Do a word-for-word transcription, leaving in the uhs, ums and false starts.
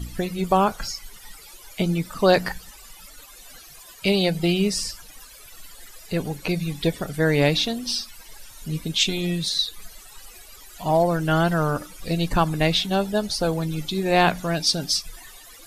preview box and you click any of these, it will give you different variations. You can choose all or none or any combination of them. So when you do that, for instance,